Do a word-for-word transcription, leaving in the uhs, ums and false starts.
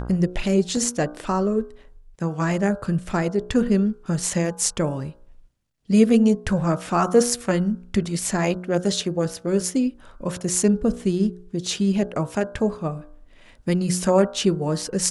In the pages that followed, the writer confided to him her sad story, leaving it to her father's friend to decide whether she was worthy of the sympathy which he had offered to her when he thought she was a